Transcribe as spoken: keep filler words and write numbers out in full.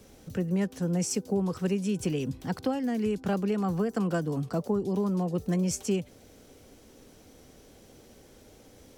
предмет насекомых-вредителей. Актуальна ли проблема в этом году? Какой урон могут нанести